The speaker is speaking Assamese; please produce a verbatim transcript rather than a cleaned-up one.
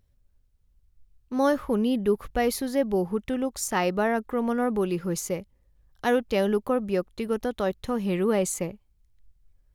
মই শুনি দুখ পাইছো যে বহুতো লোক চাইবাৰ আক্ৰমণৰ বলি হৈছে আৰু তেওঁলোকৰ ব্যক্তিগত তথ্য হেৰুৱাইছে।